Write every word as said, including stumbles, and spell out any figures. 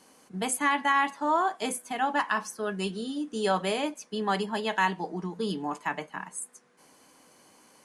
به سردردها، اضطراب افسردگی، دیابت، بیماریهای قلب و عروقی مرتبط است.